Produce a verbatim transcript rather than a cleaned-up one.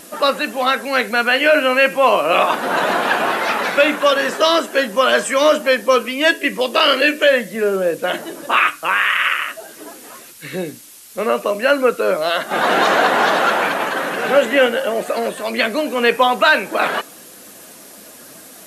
Passer pour un con avec ma bagnole, j'en ai pas, alors. Je paye pas d'essence, je paye pas d'assurance, je paye pas de vignette, puis pourtant j'en ai fait les kilomètres, hein. On entend bien le moteur, hein. Moi je dis, on, on, on se rend bien compte qu'on n'est pas en panne, quoi.